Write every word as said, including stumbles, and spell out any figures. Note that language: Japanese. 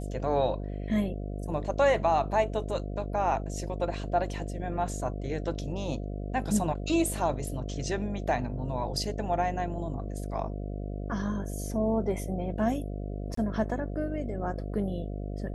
ですけど、はい、その例えばバイトとか仕事で働き始めましたっていう時になんかそのいいサービスの基準みたいなものは教えてもらえないものなんですか？ああ、そうですね。バイその働く上では特にその